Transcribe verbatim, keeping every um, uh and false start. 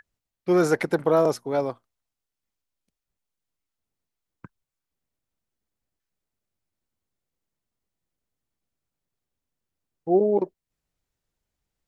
¿Tú desde qué temporada has jugado? Uh,